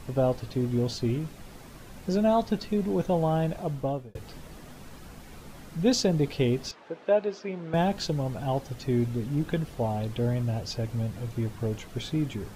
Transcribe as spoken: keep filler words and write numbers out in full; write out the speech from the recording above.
of altitude you'll see is an altitude with a line above it. This indicates that that is the maximum altitude that you can fly during that segment of the approach procedure.